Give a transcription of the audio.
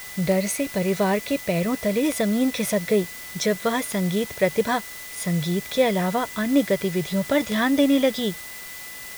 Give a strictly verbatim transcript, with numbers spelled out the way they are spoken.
डर से परिवार के पैरों तले जमीन खिसक गई जब वह संगीत प्रतिभा संगीत के अलावा अन्य गतिविधियों पर ध्यान देने लगी।